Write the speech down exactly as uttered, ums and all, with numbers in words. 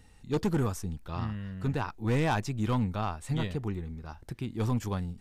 여태 그래왔으니까. 음. 근데 왜 아직 이런가 생각해 볼 예. 일입니다. 특히 여성 주관이